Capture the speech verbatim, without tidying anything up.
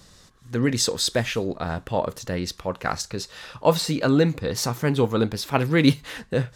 the really sort of special uh, part of today's podcast, because obviously Olympus, our friends over Olympus, have had a really, they're,